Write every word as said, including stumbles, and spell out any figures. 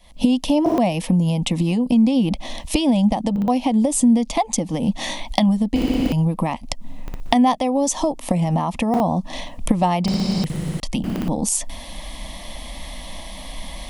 He came away from the interview, indeed, feeling that the boy had listened attentively and with a beating regret, and that there was hope for him after all, provided the impulse.